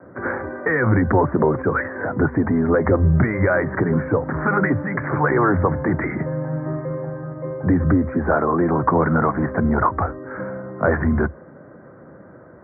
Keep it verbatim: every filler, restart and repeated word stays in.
Every possible choice. The city is like a big ice cream shop. thirty-six flavors of titty. These beaches are a little corner of Eastern Europe. I think that